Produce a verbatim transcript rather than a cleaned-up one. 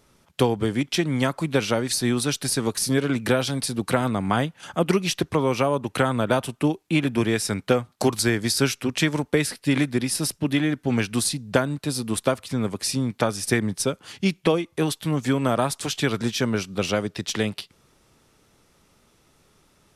Той обяви, че някои държави в Съюза ще се вакцинирали гражданите до края на май, а други ще продължават до края на лятото или дори есента. Курц заяви също, че европейските лидери са споделили помежду си данните за доставките на ваксини тази седмица и той е установил нарастващи различия между държавите членки.